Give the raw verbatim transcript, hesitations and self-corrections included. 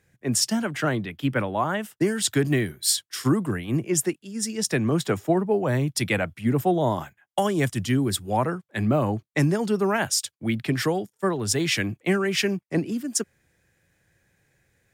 Instead of trying to keep it alive, there's good news. TruGreen is the easiest and most affordable way to get a beautiful lawn. All you have to do is water and mow, and they'll do the rest. Weed control, fertilization, aeration, and even some...